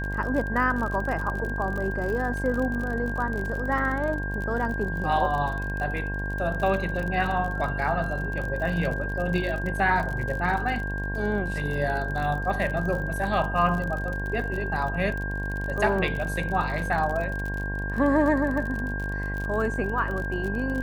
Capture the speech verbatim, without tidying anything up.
hãng Việt Nam mà có vẻ họ cũng có mấy cái uh, serum uh, liên quan đến dưỡng da ấy, thì tôi đang tìm hiểu. Ờ, tại vì tôi, tôi thì tôi nghe họ quảng cáo là giống như kiểu người ta hiểu cái cơ địa với da của người Việt Nam ấy. Ừ. Thì uh, nó, có thể nó dùng nó sẽ hợp hơn, nhưng mà tôi không biết như thế nào hết. Thì chắc ừ. mình vẫn xính ngoại hay sao ấy. Thôi xính ngoại một tí chứ